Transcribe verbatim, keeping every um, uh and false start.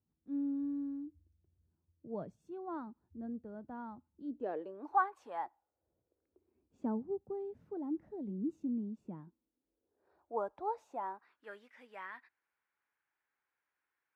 嗯，我希望能得到一点零花钱。小乌龟富兰克林心里想，我多想有一颗牙